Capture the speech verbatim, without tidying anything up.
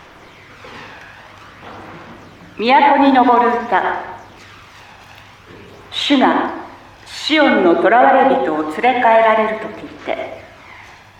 都に昇る歌。主がシオンの囚われ人を連れ帰られると聞いて、